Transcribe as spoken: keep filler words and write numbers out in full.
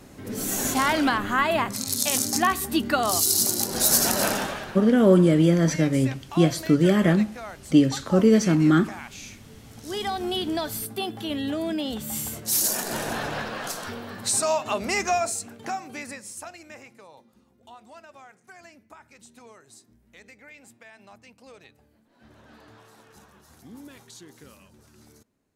Salma Hayek, el plàstico! L'ordre on hi havia desgavell i estudiàrem, Dioscòrides en mà. We don't need no stinking loonies. So, amigos, come visit sunny Mexico on one of our thrilling package tours. Eddie Greenspan not included. Mexico.